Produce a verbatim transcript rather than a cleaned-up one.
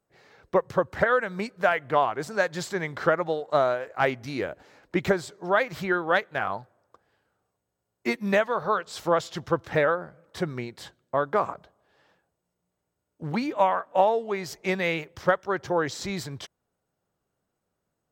But prepare to meet thy God. Isn't that just an incredible uh, idea? Because right here, right now, it never hurts for us to prepare to meet our God. We are always in a preparatory season to